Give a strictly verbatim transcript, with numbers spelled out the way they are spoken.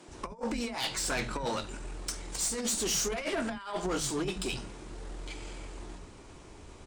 O B X, I call it. Since the Schrader valve was leaking,